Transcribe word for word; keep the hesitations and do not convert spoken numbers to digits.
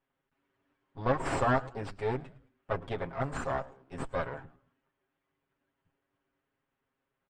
Less sought is good, but given unsought is better.